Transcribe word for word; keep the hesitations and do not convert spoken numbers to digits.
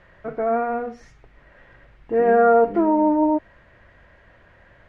Gast, der du